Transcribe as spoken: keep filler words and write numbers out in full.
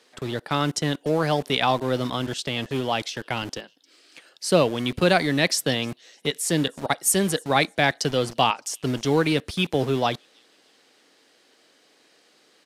with your content or help the algorithm understand who likes your content. So when you put out your next thing, it send it right, sends it right back to those bots. The majority of people who like